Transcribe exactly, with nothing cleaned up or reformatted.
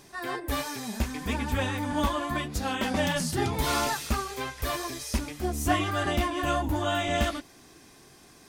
Make a dragon wanna retire and do what? Say my name, you know who I am.